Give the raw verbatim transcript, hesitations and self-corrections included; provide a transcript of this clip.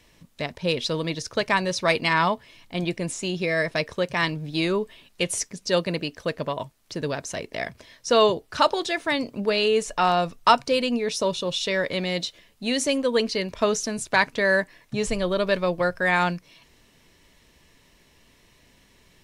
that page. So let me just click on this right now, and you can see here, if I click on view, it's still going to be clickable to the website there. So a couple different ways of updating your social share image using the LinkedIn Post Inspector, using a little bit of a workaround.